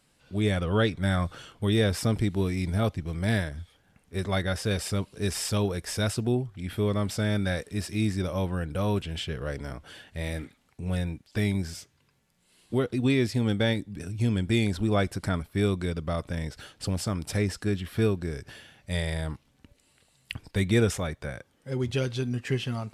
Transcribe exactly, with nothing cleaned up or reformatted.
we at a rate now where, yeah, some people are eating healthy, but man, it, like I said, so, it's so accessible. You feel what I'm saying? That it's easy to overindulge in shit right now. And when things, we're, we as human being, human beings, we like to kind of feel good about things. So when something tastes good, you feel good. And they get us like that. And we judge the nutrition on